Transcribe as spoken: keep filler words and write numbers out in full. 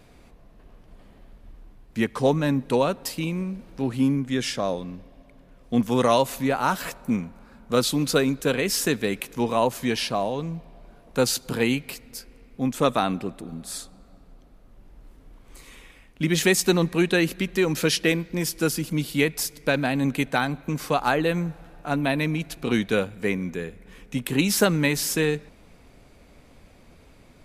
Wir kommen dorthin, wohin wir schauen und worauf wir achten, was unser Interesse weckt, worauf wir schauen, das prägt und verwandelt uns. Liebe Schwestern und Brüder, ich bitte um Verständnis, dass ich mich jetzt bei meinen Gedanken vor allem an meine Mitbrüder wende. Die Grisammesse